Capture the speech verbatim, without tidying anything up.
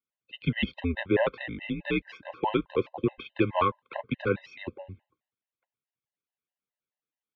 Die Gewichtung der Werte im Index erfolgt aufgrund der Marktkapitalisierung.